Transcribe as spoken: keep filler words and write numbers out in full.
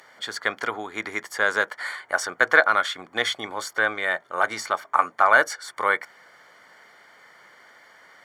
českém trhu hit hit tečka cé zet. Já jsem Petr a naším dnešním hostem je Ladislav Antalec z projektu